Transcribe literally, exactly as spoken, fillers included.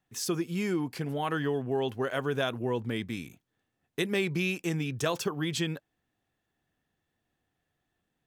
so that you can water your world wherever that world may be. It may be in the Delta region